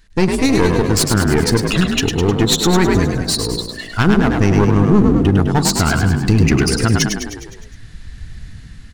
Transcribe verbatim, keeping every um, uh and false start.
They feared that the Spaniards had captured or destroyed their vessels, and that they were marooned in a hostile and dangerous country.